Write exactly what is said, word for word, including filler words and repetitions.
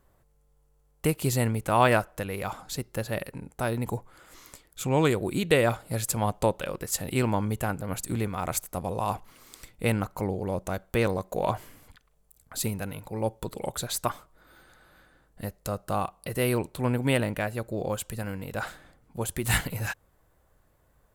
teki sen, mitä ajatteli, ja sitten se, tai niinku, sulla oli joku idea, ja sitten sä vaan toteutit sen ilman mitään tämmöistä ylimääräistä tavallaan ennakkoluuloa tai pelkoa siitä niinku lopputuloksesta. Että tota, et ei tullut niinku mielenkään, että joku olisi pitänyt niitä, voisi pitää niitä